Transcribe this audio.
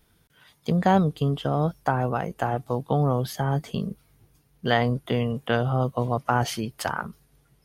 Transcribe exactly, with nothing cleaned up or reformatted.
點解唔見左大圍大埔公路沙田嶺段對開嗰個巴士站